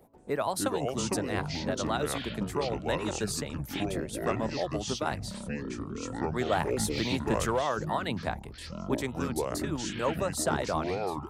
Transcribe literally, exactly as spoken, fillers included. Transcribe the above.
It also it includes also an app that allows you to control many of the same features from a mobile device. Relax beneath the Girard awning package, which includes two Nova side awnings,